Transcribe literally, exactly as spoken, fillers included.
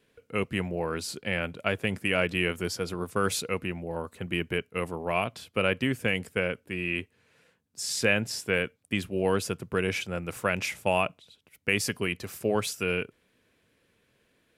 opium wars, and I think the idea of this as a reverse opium war can be a bit overwrought. But I do think that the sense that these wars that the British and then the French fought basically to force the